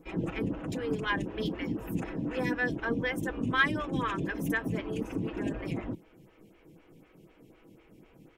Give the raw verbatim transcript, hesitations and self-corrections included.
and, and doing a lot of maintenance. We have a, a list a mile long of stuff that needs to be done there.